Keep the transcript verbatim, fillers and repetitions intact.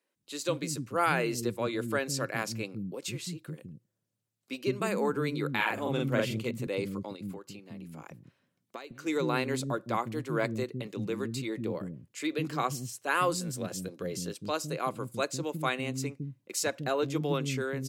Just don't be surprised if all your friends start asking, what's your secret? Begin by ordering your at-home impression kit today for only fourteen ninety-five. Bite Clear aligners are doctor-directed and delivered to your door. Treatment costs thousands less than braces, plus they offer flexible financing, accept eligible insurance,